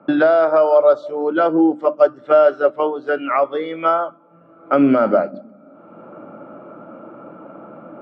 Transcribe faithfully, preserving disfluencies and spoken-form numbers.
الله ورسوله فقد فاز فوزا عظيما. أما بعد،